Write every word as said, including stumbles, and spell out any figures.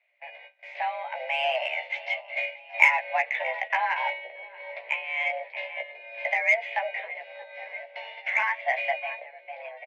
so amazed at what comes up, and there is some kind of process that they've never been in